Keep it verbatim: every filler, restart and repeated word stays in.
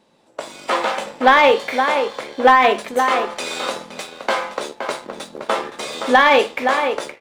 like, like, like, like, like, like.